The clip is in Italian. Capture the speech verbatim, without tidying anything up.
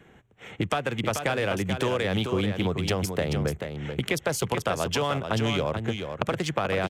Il padre di Pascal era l'editore e amico intimo di John Steinbeck, il che spesso portava Joan a New York a partecipare a